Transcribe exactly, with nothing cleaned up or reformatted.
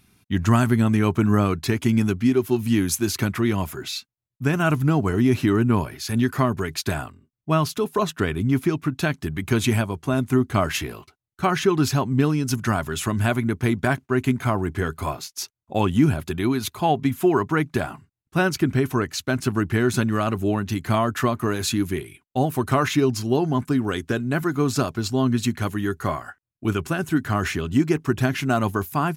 You're driving on the open road, taking in the beautiful views this country offers. Then out of nowhere, you hear a noise and your car breaks down. While still frustrating, you feel protected because you have a plan through CarShield. CarShield has helped millions of drivers from having to pay back-breaking car repair costs. All you have to do is call before a breakdown. Plans can pay for expensive repairs on your out-of-warranty car, truck, or S U V. All for CarShield's low monthly rate that never goes up as long as you cover your car. With a plan through CarShield, you get protection on over five